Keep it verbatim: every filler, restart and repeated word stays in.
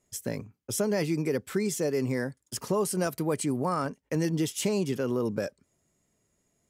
thing. Sometimes you can get a preset in here. It's close enough to what you want and then just change it a little bit.